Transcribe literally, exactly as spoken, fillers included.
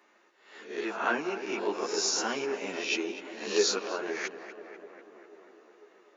If only people got the same energy and discipline.